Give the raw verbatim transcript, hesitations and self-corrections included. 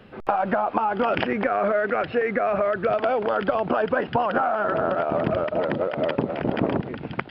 I got my glove, she got her glove, she got her glove, and we're gonna play baseball.